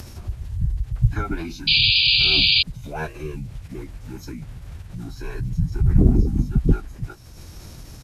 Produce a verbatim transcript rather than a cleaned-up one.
Termination. Um, flat and, like, you'll say, you'll say, you'll say,